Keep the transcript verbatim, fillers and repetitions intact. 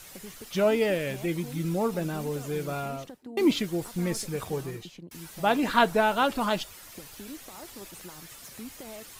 جای دیوید گیلمور بنوازه و نمیشه گفت مثل خودش، ولی حداقل تا هشت